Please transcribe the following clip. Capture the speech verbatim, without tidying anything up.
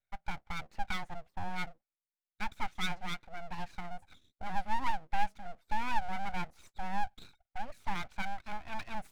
looked at the two thousand four exercise recommendations. It was really based on fairly limited stroke research, and, and, and, and